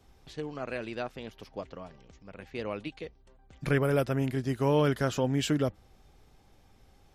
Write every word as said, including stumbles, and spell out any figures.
ser una realidad en estos cuatro años. Me refiero al dique. Rey Varela también criticó el caso omiso y la